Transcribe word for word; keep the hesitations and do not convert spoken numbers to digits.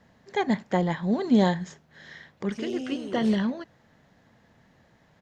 Pintan hasta las uñas. ¿Por qué le pintan Sí. las uñas?